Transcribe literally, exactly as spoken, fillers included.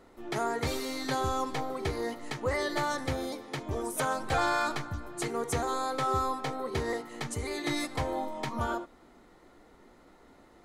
Alilambuye welani musanga chino chala